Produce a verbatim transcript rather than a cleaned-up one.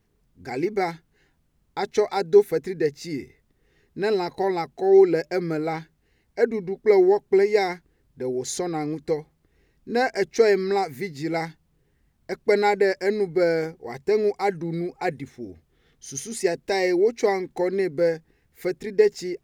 galiba atsɔ ado fetridetsie. Ne lãkɔlãkɔwo le eme la, eɖuɖu kple wɔ kple ya ɖe wòsɔna ŋutɔ. Ne etsɔe mla vidzi la, ekpena ɖe enu be wòate ŋu aɖu nu aɖi ƒo. Susu sia tae wotsɔa ŋkɔ nɛ be fetridetsi